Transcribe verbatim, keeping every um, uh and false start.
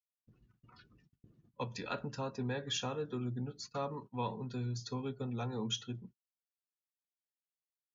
Ob die Attentate mehr geschadet oder genutzt haben, war unter Historikern lange umstritten.